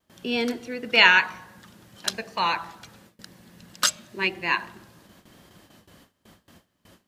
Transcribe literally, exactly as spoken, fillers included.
in through the back of the clock like that.